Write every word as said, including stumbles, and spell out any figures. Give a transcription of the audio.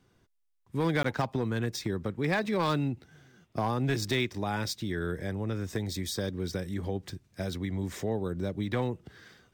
We've only got a couple of minutes here, but we had you on on this date last year, and one of the things you said was that you hoped, as we move forward, that we don't